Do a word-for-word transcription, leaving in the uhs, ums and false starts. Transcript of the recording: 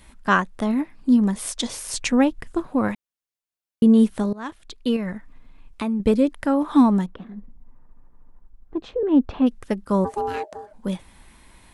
Got there, you must just strike the horse beneath the left ear and bid it go home again. But you may take the golden apple with